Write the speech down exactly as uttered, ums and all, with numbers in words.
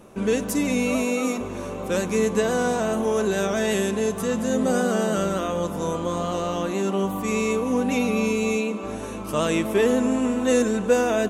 متين فقداه العين تدمع والضماير في ونين، خايف ان البعد